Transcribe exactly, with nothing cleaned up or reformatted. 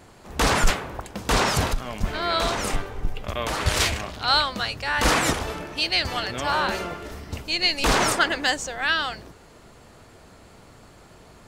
Oh my oh. god. Oh, oh my god. He didn't want to no. talk. He didn't even want to mess around.